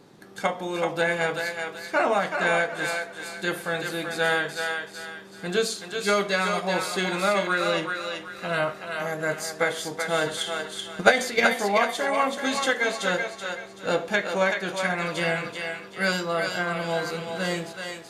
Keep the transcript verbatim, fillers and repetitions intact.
couple little dabs, kind of like that, just different zigzags, and just go down the whole suit, and that'll really kind of add that special touch. But thanks again for watching, everyone. Please check out the, the Pet Collector channel again. Really love animals and things.